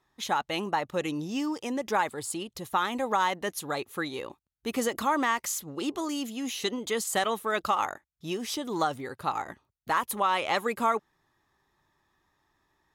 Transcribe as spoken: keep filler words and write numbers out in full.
shopping by putting you in the driver's seat to find a ride that's right for you. Because at CarMax, we believe you shouldn't just settle for a car. You should love your car. That's why every car...